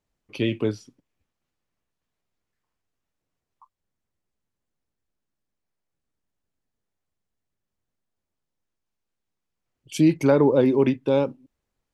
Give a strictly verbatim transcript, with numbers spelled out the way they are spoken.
Ok, pues sí, claro, hay ahorita.